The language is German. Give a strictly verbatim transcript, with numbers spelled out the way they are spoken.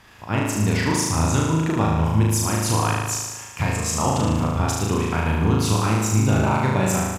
eins in der Schlussphase und gewann noch mit zwei zu eins. Kaiserslautern verpasste durch eine null zu eins Niederlage bei Sankt